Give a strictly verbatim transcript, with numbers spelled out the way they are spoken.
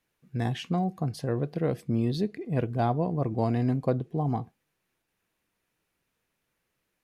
National Conservatory of Music ir gavo vargonininko diplomą.